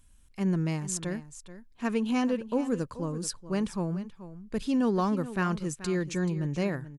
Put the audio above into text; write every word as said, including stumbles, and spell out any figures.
And the master, and the master having handed having over handed the clothes, over the clothes, went home, went home, but he no longer he no found longer his dear journeyman there.